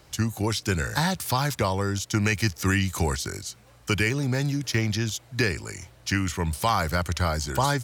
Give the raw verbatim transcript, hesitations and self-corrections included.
two-course dinner. Add five dollars to make it three courses. The daily menu changes daily. Choose from five appetizers, five